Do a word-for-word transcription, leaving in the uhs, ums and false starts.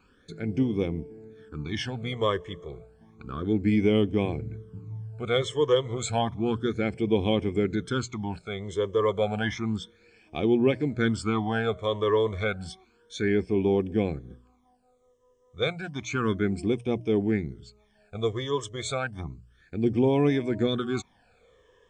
and do them, and they shall be my people, and I will be their God. But as for them whose heart walketh after the heart of their detestable things and their abominations, I will recompense their way upon their own heads, saith the Lord God. Then did the cherubims lift up their wings, and the wheels beside them, and the glory of the God of Israel